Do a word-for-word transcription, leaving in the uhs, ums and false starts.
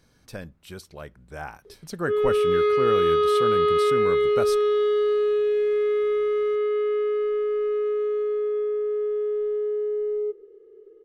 Tent just like that? It's a great question. You're clearly a discerning consumer of the best.